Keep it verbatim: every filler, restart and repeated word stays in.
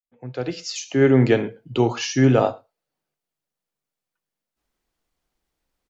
Unterrichtsstörungen durch Schüler.